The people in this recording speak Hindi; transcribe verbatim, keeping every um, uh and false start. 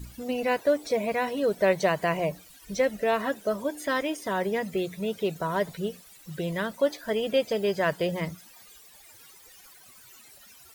मेरा तो चेहरा ही उतर जाता है जब ग्राहक बहुत सारी साड़ियाँ देखने के बाद भी बिना कुछ खरीदे चले जाते हैं।